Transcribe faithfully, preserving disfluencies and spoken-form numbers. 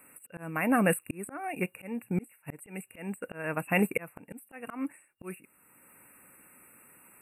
Äh, mein Name ist Gesa. Ihr kennt mich, falls ihr mich kennt, äh, wahrscheinlich eher von Instagram, wo ich